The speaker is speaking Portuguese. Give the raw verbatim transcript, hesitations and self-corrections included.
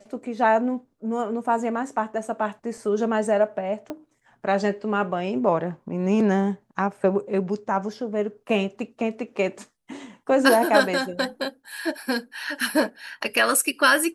que já não, não, não fazia mais parte dessa parte de suja, mas era perto para a gente tomar banho e ir embora. Menina, eu, eu botava o chuveiro quente, quente, quente. Coisa da cabeça. Aquelas que quase